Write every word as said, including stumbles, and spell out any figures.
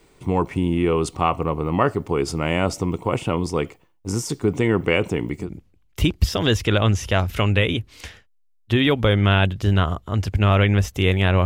more P E Os popping up in the marketplace. And I asked them the question, I was like, is this a good thing or a bad thing? Because... Tips som vi skulle önska från dig. Du jobbar ju med dina entreprenörer och investeringar och